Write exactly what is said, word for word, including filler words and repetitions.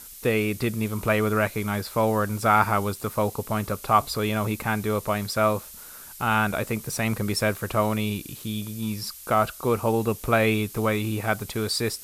they didn't even play with a recognised forward, and Zaha was the focal point up top, so you know he can do it by himself. And I think the same can be said for Tony. He, he's got good hold-up play, the way he had the two assists